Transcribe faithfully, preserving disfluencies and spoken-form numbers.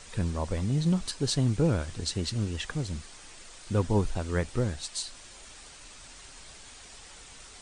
Coon robin is not the same bird as his English cousin, though both have red breasts.